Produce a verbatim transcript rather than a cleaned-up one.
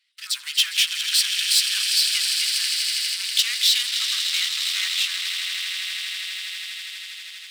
It's a rejection of accepted steps. It's, it's a rejection of a manufactured